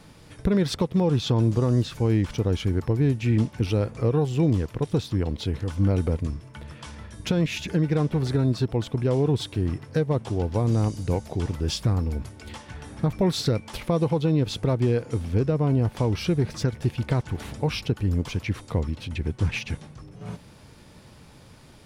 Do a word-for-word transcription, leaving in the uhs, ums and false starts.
Premier Scott Morrison broni swojej wczorajszej wypowiedzi, że rozumie protestujących w Melbourne. Część emigrantów z granicy polsko-białoruskiej ewakuowana do Kurdystanu. A w Polsce trwa dochodzenie w sprawie wydawania fałszywych certyfikatów o szczepieniu przeciw COVID dziewiętnaście.